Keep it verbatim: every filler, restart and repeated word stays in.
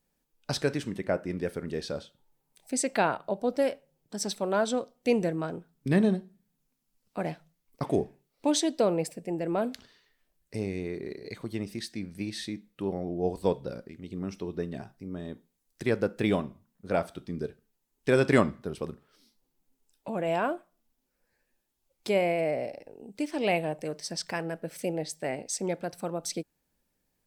Ας κρατήσουμε και κάτι ενδιαφέρον για εσάς. Φυσικά. Οπότε θα σας φωνάζω Tinderman. Ναι, ναι, ναι. Ωραία. Ακούω. Πόσο ετών είστε, Tinderman? Ε, έχω γεννηθεί στη Δύση του ογδόντα. Είμαι γεννημένος το ογδόντα εννιά. Είμαι τριάντα τρία, γράφει το Tinder. τριάντα τρία, τέλος πάντων. Ωραία. Και τι θα λέγατε ότι σας κάνει να απευθύνεστε σε μια πλατφόρμα ψυχικής?